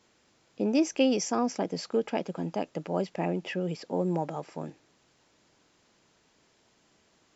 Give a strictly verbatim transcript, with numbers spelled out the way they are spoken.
in this case it sounds like the school tried to contact the boy's parents through his own mobile phone